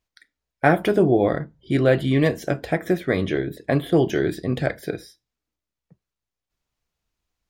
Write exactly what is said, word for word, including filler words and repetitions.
After the war, he led units of Texas Rangers and soldiers in Texas.